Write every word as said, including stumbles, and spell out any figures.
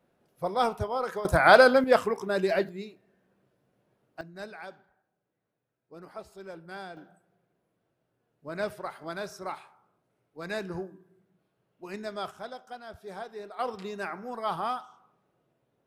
فالله تبارك وتعالى لم يخلقنا لأجل أن نلعب ونحصل المال ونفرح ونسرح ونلهو، وإنما خلقنا في هذه الأرض لنعمرها